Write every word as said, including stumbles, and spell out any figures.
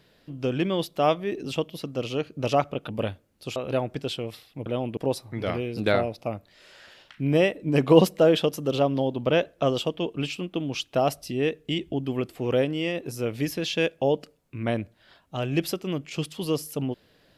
Дали ме остави, защото се държах, държах прекъбре. Защото реално питаше в определено въпроса. Да. Дали за това да. Оставя. Не, не го остави, защото се държа много добре, а защото личното му щастие и удовлетворение зависеше от мен. А липсата на чувство за само...